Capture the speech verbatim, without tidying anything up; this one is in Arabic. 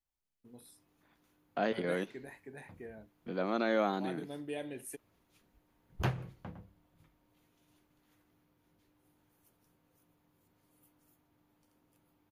نص. ايوه ايوه. ضحك ضحك ضحك يعني. للامانه ايوه وعادل يعني. امام بيعمل س...